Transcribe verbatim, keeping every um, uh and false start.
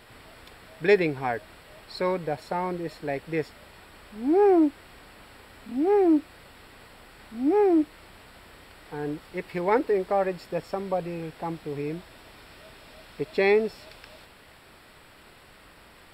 bleeding heart. So the sound is like this. And if he want to encourage that somebody will come to him, he changes